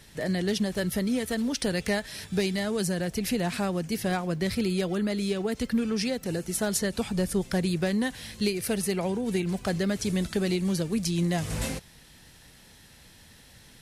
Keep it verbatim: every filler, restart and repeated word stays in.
أن لجنة فنية مشتركة بين وزارات الفلاحة والدفاع والداخلية والمالية وتكنولوجيات الاتصال ستحدث قريبا لفرز العروض المقدمة من قبل المزودين.